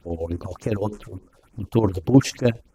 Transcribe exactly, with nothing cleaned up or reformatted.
ou em qualquer outro motor de busca,